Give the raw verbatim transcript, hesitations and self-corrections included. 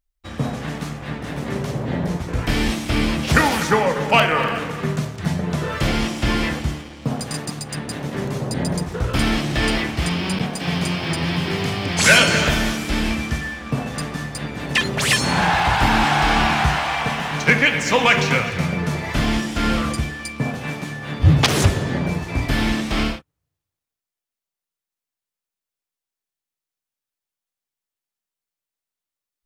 Choose your fighter! Ticket selection.